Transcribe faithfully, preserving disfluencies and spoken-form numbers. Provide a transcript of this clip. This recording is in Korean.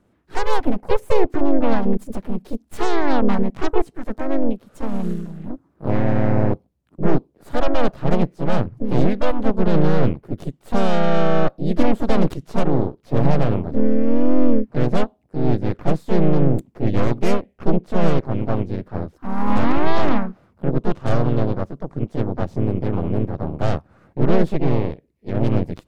하루에 그냥 코스를 푸는 거야? 아니면 진짜 그냥 기차만을 타고 싶어서 떠나는 게 기차여행인 거예요? 어, 뭐 사람마다 다르겠지만 네. 일반적으로는 그 기차 이동 수단은 기차로 제한하는 거죠. 음. 그래서 그 이제 갈 수 있는 그 역에 근처의 관광지를 가서 아. 그리고 또 다음 역에 가서 또 근처에 뭐 맛있는 데를 먹는다던가 이런 식의 여행을 이제